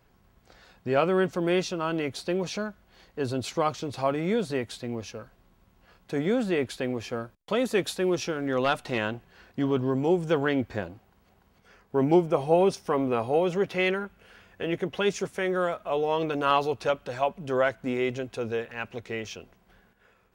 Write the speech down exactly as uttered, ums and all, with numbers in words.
The other information on the extinguisher is instructions how to use the extinguisher. To use the extinguisher, place the extinguisher in your left hand. You would remove the ring pin. Remove the hose from the hose retainer, and you can place your finger along the nozzle tip to help direct the agent to the application.